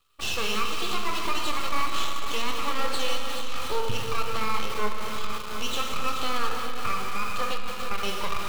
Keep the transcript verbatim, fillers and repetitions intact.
সেই আলোচনাগুলি পরিচালনা জ্ঞান হচ্ছে অভিজ্ঞতা এবং বিচক্ষণতার মাধ্যমে মানে